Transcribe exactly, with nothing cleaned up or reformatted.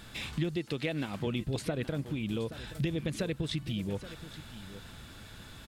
Gli ho detto che a Napoli può stare tranquillo, deve pensare positivo.